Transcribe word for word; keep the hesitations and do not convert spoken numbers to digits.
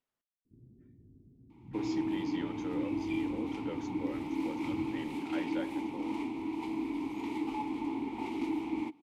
Possibly the author of the Orthodox poems was not named Isaac at all.